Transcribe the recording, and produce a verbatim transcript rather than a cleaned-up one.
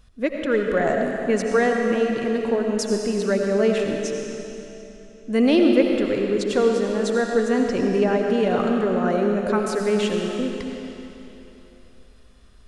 Victory bread is bread made in accordance with these regulations. The name Victory was chosen as representing the idea underlying the conservation of wheat.